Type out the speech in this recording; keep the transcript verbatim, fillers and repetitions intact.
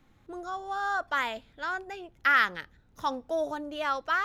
มึงก็เวอร์ไปแล้วในอ่างอะของกูคนเดียวปะ